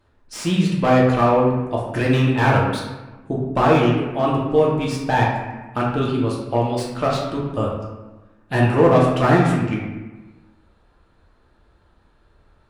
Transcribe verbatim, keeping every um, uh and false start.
seized by a crowd of grinning Arabs who piled on the poor beast's back until he was almost crushed to earth, and rode off triumphantly.